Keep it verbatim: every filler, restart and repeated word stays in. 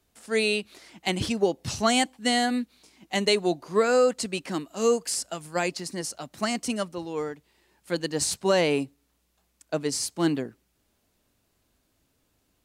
free, and he will plant them, and they will grow to become oaks of righteousness, a planting of the Lord for the display of his splendor.